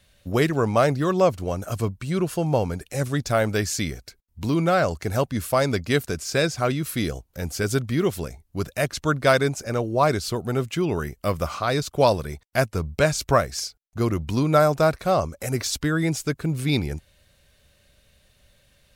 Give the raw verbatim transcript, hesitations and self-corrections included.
Way to remind your loved one of a beautiful moment every time they see it. Blue Nile can help you find the gift that says how you feel and says it beautifully, with expert guidance and a wide assortment of jewelry of the highest quality at the best price. Go to Blue Nile dot com and experience the convenience.